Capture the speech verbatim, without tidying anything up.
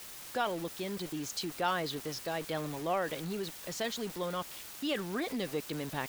gotta look into these two guys with this guy Delamallard, and he was essentially blown off. He had written a victim impact